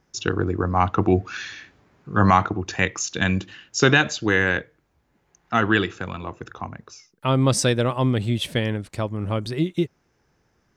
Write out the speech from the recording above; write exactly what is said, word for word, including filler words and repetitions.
just a really remarkable, remarkable text. And so that's where I really fell in love with comics. I must say that I'm a huge fan of Calvin and Hobbes. It, it,